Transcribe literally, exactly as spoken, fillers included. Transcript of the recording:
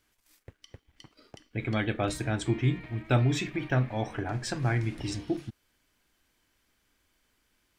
Ich denke mal, der passt da ganz gut hin. Und da muss ich mich dann auch langsam mal mit diesen Puppen